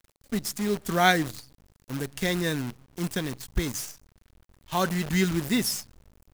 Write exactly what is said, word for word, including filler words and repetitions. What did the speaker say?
It still thrives on the Kenyan internet space. How do you deal with this?